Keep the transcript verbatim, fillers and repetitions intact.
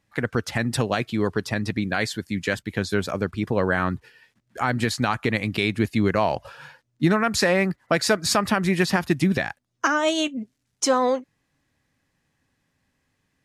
going to pretend to like you or pretend to be nice with you just because there's other people around. I'm just not going to engage with you at all. You know what I'm saying? Like some, sometimes you just have to do that. I don't